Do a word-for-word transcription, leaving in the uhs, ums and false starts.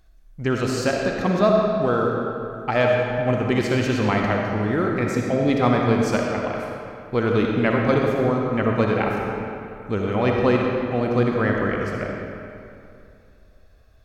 There's a set that comes up where I have one of the biggest finishes of my entire career, and it's the only time I played the set in my life. Literally, never played it before, never played it after. Literally, only played only played a Grand Prix yesterday.